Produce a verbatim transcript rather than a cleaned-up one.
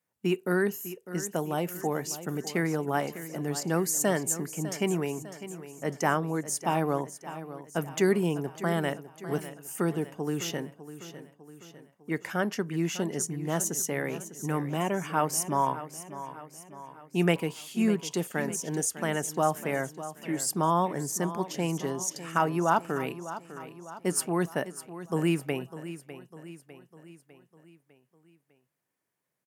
The earth, the earth is the life force for material life, and there's no sense in continuing a downward spiral of dirtying the planet with further pollution. Your contribution is necessary, no matter how small. You make a huge difference in this planet's welfare through small and simple changes to how you operate. It's worth it, believe me.